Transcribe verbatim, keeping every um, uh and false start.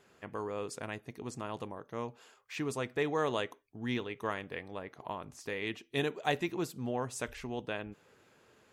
Amber Rose, and I think it was Nile DeMarco. She was like, they were like really grinding like on stage. And it, I think it was more sexual than